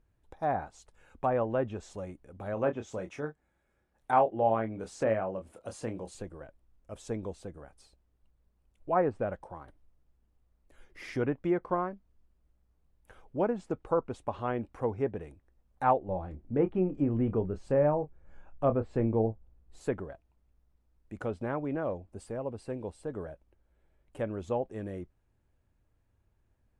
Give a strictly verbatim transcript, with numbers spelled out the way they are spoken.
passed by a legislate by a legislature outlawing the sale of a single cigarette, of single cigarettes. Why is that a crime? Should it be a crime? What is the purpose behind prohibiting, outlawing, making illegal the sale of a single cigarette? Because now we know the sale of a single cigarette can result in a